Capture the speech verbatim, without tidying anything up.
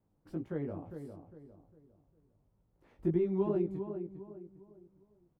some trade-offs. To being willing to